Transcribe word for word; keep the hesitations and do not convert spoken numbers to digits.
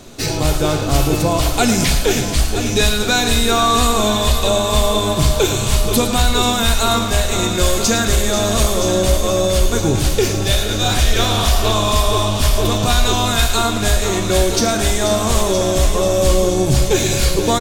مدد ابو پا علی دلبری ها تو بنای امن این نوکری ها بگو دلبری ها تو بنای امن این نوکری ها